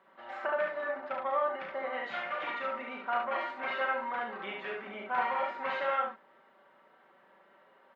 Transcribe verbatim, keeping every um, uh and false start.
سرگم تو حال عشق گیج و بی حواس میشم، من گیج و بی حواس میشم.